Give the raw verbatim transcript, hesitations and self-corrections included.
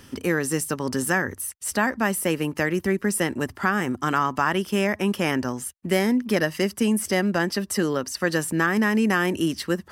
irresistible desserts. Start by saving thirty-three percent with Prime on all body care and candles. Then get a fifteen-stem bunch of tulips for just nine ninety-nine each with